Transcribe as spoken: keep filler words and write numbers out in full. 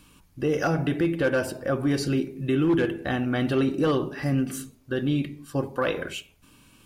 They are depicted as obviously deluded and mentally ill, hence the need for prayers.